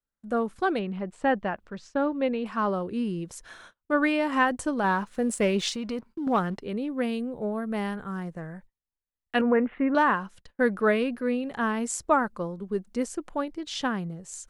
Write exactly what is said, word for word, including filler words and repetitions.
though Fleming had said that for so many Hallow Eves, Maria had to laugh and say she didn't want any ring or man either. And when she laughed, her gray-green eyes sparkled with disappointed shyness,